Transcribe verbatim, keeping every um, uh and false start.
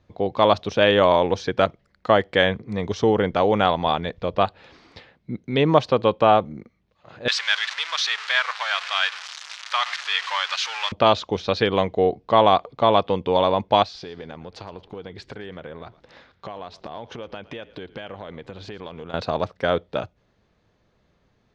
kun kalastus ei ole ollut sitä kaikkein niin kuin suurinta unelmaa, niin tota, millaista tota, esimerkiksi millaisia perhoja tai taktiikoita sulla on taskussa silloin, kun kala, kala tuntuu olevan passiivinen, mutta sä haluat kuitenkin streamerilla kalastaa. Onko sulla jotain tiettyjä perhoja, mitä sä silloin yleensä alat käyttää?